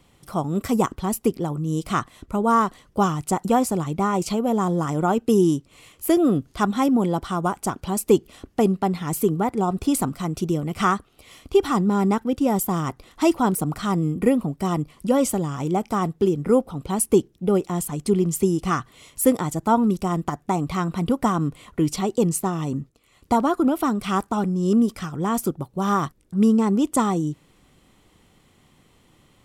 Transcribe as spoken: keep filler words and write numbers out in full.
ของขยะพลาสติกเหล่านี้ค่ะเพราะว่ากว่าจะย่อยสลายได้ใช้เวลาหลายร้อยปีซึ่งทำให้มลภาวะจากพลาสติกเป็นปัญหาสิ่งแวดล้อมที่สำคัญทีเดียวนะคะที่ผ่านมานักวิทยาศาสตร์ให้ความสำคัญเรื่องของการย่อยสลายและการเปลี่ยนรูปของพลาสติกโดยอาศัยจุลินทรีย์ค่ะซึ่งอาจจะต้องมีการตัดแต่งทางพันธุกรรมหรือใช้เอนไซม์แต่ว่าคุณผู้ฟังคะตอนนี้มีข่าวล่าสุดบอกว่ามีงานวิจัย